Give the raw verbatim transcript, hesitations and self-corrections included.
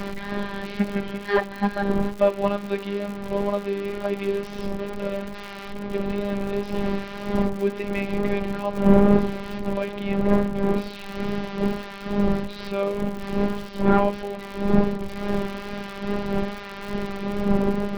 But one of the games, one of the ideas that uh, Union is would they make a good color white game? So, powerful.